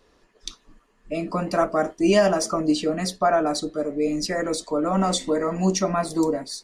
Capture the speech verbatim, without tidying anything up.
En contrapartida, las condiciones para la supervivencia de los colonos fueron mucho más duras.